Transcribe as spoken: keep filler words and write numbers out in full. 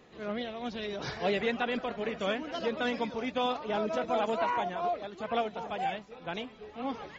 Pero mira, lo hemos conseguido. Oye, bien también por Purito, ¿eh? Bien también con Purito y a luchar por la Vuelta a España. A luchar por la Vuelta a España, ¿eh? Dani. ¿Cómo?